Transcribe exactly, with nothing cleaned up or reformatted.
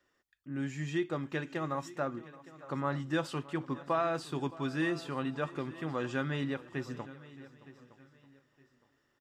le juger comme quelqu'un d'instable, comme un leader sur qui on peut pas se reposer, sur un leader comme qui on va jamais élire président.